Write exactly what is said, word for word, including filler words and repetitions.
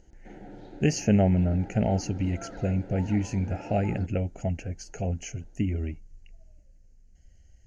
This phenomenon can also be explained by using the high and low context culture theory.